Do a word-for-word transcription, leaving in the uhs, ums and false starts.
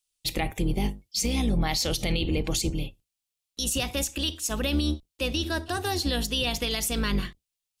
nuestra actividad sea lo más sostenible posible. Y si haces clic sobre mí, te digo todos los días de la semana.